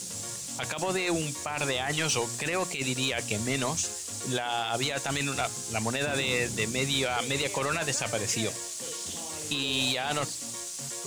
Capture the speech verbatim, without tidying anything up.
A cabo de un par de años, o creo que diría que menos, la, había también una, la moneda de, de media, media corona desapareció. Y ya nos,